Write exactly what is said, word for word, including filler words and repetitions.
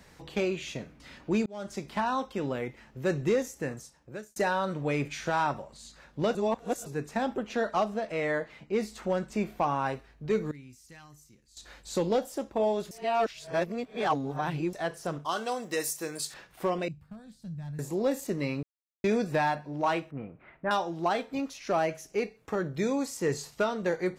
location. We want to calculate the distance the sound wave travels. Let's look. The temperature of the air is twenty-five degrees Celsius. So let's suppose that we arrive at some unknown distance from a person that is listening to that lightning. Now, lightning strikes, it produces thunder, it